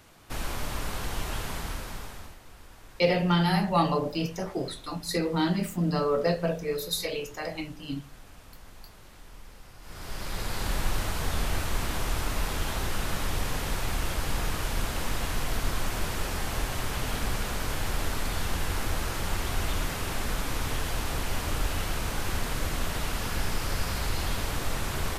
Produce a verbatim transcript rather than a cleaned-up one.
Era hermana de Juan Bautista Justo, cirujano y fundador del Partido Socialista Argentino.